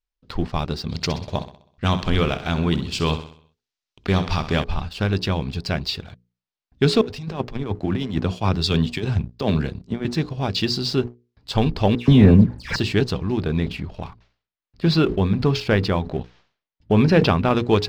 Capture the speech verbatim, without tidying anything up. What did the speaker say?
突发的什么状况，然后朋友来安慰你说不要怕不要怕，摔了跤我们就站起来。有时候我听到朋友鼓励你的话的时候，你觉得很动人，因为这个话其实是从童年是学走路的那句话，就是我们都摔跤过，我们在长大的过程